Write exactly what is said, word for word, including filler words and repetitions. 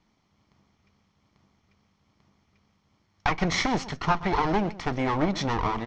I can choose to copy a link to the original audio